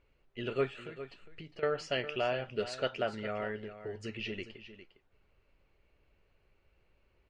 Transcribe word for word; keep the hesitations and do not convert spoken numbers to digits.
Il recrute Peter Sinclair de Scotland Yard pour diriger l'équipe.